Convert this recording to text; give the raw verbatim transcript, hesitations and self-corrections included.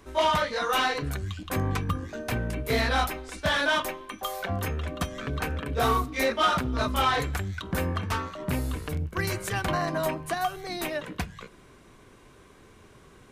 for your right. Get up, stand up. Don't give up the fight. Preacher man, don't tell me